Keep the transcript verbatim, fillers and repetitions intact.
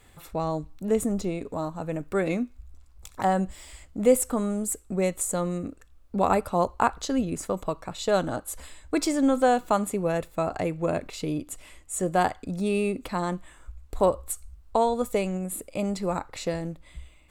while listen to while having a brew. Um, this comes with some what I call actually useful podcast show notes, which is another fancy word for a worksheet, so that you can put all the things into action